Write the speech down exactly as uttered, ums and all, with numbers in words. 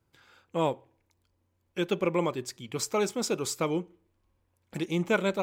No, je to problematický. Dostali jsme se do stavu, kdy internet a